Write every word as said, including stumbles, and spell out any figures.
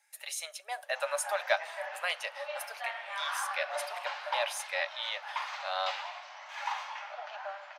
Ресентимент — это настолько, знаете, настолько низкое, настолько мерзкое и... Эм,